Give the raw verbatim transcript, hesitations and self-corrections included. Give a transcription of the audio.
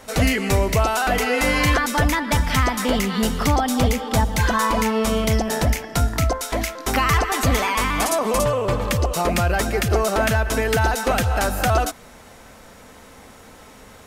की मोबाइल अब न दिखा दी ही खोली क्या फाइल का बुझला हो हमारा के तोहरा पे लागता सब